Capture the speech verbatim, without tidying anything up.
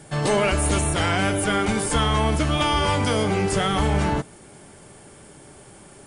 Oh, that's the sights and sounds of London town.